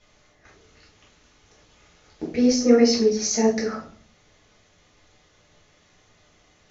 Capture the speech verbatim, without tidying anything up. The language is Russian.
песни восьмидесятых.